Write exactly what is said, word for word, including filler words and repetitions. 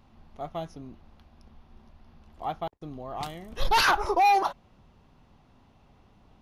If I find some, if I find some more iron. Ah! Oh my!